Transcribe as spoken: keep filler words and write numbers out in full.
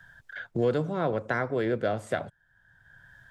我的话，我搭过一个比较小